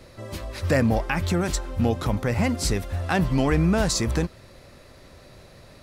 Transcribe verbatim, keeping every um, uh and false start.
They're more accurate, more comprehensive, and more immersive than